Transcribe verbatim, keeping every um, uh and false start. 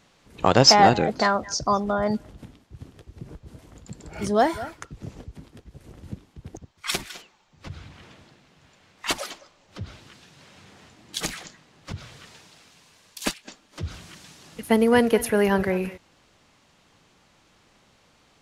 Oh, that's Cat Reddit. Accounts online. Is what? If anyone gets really hungry,